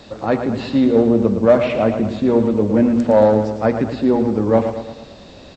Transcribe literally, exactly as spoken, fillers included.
I could see over the brush, I could see over the windfalls, I could see over the rough